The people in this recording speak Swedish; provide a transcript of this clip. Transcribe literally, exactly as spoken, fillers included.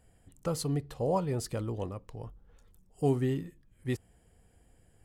som Italien ska låna på. Och vi, vi